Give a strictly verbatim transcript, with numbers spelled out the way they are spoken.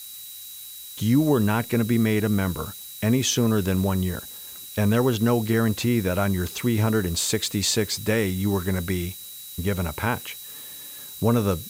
You were not going to be made a member any sooner than one year. And there was no guarantee that on your three hundred sixty-sixth day you were going to be given a patch. One of the